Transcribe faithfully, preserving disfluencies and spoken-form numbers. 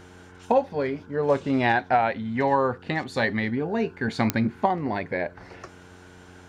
Hopefully you're looking at uh, your campsite, maybe a lake or something fun like that.